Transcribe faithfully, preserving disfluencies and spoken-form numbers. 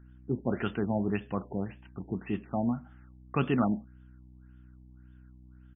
Eu espero que eles estejam a ouvir este podcast por cortesia de Soma. Continuamos.